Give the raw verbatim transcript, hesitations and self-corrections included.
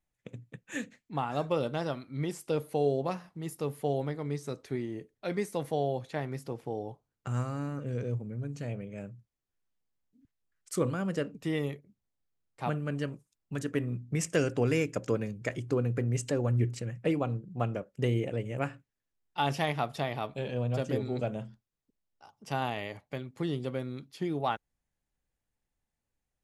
หมาระเบิดน่าจะมิสเตอร์โฟป่ะมิสเตอร์โฟไม่ก็มิสเตอร์ทรีเอ้ยมิสเตอร์โฟใช่มิสเตอร์โฟอ่าเออเออผมไม่มั่นใจเหมือนกันส่วนมากมันจะที่ครับมันมันจะมันจะเป็นมิสเตอร์ตัวเลขกับตัวหนึ่งกับอีกตัวหนึ่งเป็นมิสเตอร์วันหยุดใช่ไหมไอ้ยวันวันแบบเดย์อะไรเงี้ยป่ะอ่าใช่ครับใช่ครับเออเออมันมักจะอยู่จะเป็นคู่กันนะใช่เป็นผู้หญิงจะเป็นชื่อวัน